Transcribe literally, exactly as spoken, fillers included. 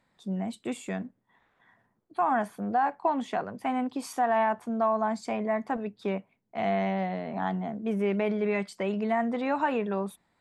sakinleş, düşün. Sonrasında konuşalım. Senin kişisel hayatında olan şeyler tabii ki e, yani bizi belli bir açıda ilgilendiriyor. Hayırlı olsun.